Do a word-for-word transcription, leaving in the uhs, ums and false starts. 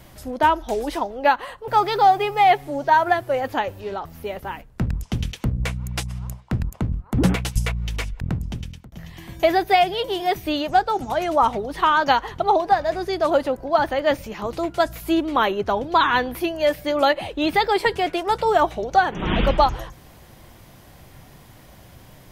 負擔好重噶。咁究竟佢有啲咩負擔呢？不如一齊娛樂 C S I。其實鄭伊健嘅事業咧都唔可以話好差噶，咁啊好多人咧都知道佢做古惑仔嘅時候都不知迷倒萬千嘅少女，而且佢出嘅碟咧都有好多人買噶噃。